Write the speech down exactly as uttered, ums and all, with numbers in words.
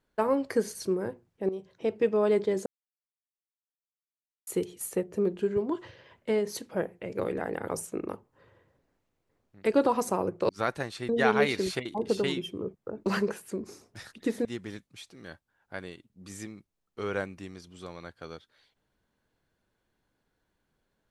Dan kısmı, yani hep bir böyle ceza hissettirme durumu e, süper ego ile alakalı aslında. Hı. Ego daha sağlıklı. Zaten şey Onun ya hayır gelişim, şey ortada şey buluşması olan kısım. İkisini diye belirtmiştim ya. Hani bizim öğrendiğimiz bu zamana kadar